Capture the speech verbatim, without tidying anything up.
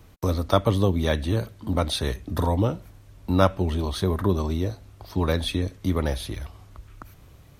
Les etapes del viatge van ser Roma, Nàpols i la seva rodalia, Florència i Venècia.